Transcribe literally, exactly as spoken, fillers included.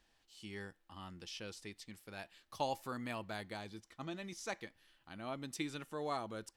here on the show. Stay tuned for that call for a mailbag, guys. It's coming any second. I know I've been teasing it for a while, but it's